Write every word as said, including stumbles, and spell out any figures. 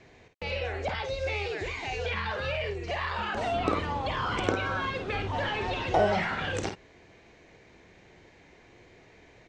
Daddy me! No, you don't! No, I feel like Victor!